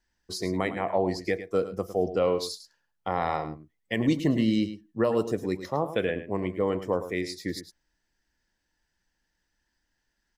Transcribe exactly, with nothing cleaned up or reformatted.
might not always get the, the full dose. Um, and we can be relatively confident when we go into our phase two